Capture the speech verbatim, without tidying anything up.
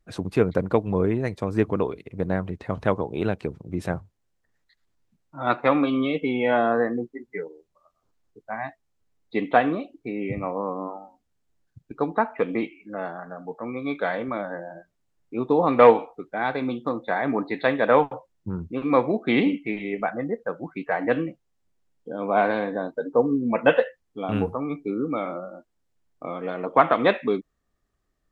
súng trường tấn công mới dành cho riêng quân đội Việt Nam thì theo theo cậu nghĩ là kiểu vì sao? À, theo mình ấy thì à, mình tìm hiểu thực ra ấy, chiến tranh ấy thì nó cái công tác chuẩn bị là là một trong những cái cái mà yếu tố hàng đầu. Thực ra thì mình không trái muốn chiến tranh cả đâu, Ừ. nhưng mà vũ khí thì bạn nên biết là vũ khí cá nhân ấy, và là tấn công mặt đất ấy, là một Ừ. trong những thứ mà ờ, là là quan trọng nhất, bởi